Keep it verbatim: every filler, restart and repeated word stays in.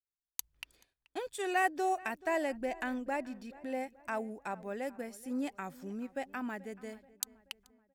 Ŋutsu la do atalegbe aŋgbaɖiɖi kple awu abɔlegbe si nye avumi ƒe amadede.